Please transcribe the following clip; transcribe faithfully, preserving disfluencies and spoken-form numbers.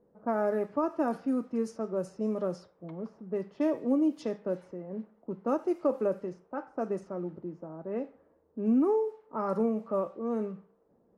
care poate fi util să găsim răspuns de ce unii cetățeni, cu toate că plătesc taxa de salubrizare, nu aruncă în